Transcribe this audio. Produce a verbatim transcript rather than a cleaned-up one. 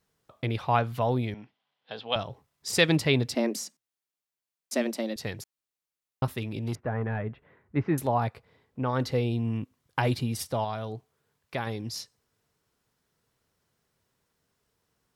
any high volume as well. seventeen attempts, seventeen attempts. Nothing in this day and age. This is like nineteen eighties style games.